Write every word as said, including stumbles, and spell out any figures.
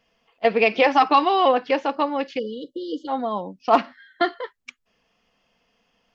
É porque aqui eu só como, aqui eu só como tilápia e salmão. Só.